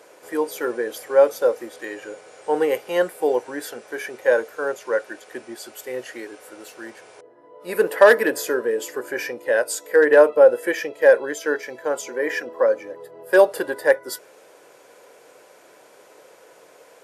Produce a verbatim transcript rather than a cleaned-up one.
field surveys throughout Southeast Asia, only a handful of recent fishing cat occurrence records could be substantiated for this region. Even targeted surveys for fishing cats, carried out by the Fishing Cat Research and Conservation Project, failed to detect this